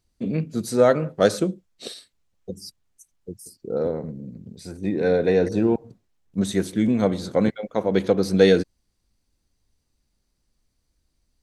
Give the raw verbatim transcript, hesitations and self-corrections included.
sozusagen, weißt du? Jetzt, jetzt ähm, ist es, äh, Layer Zero. Müsste ich jetzt lügen, habe ich es auch nicht mehr im Kopf, aber ich glaube, das ist ein Layer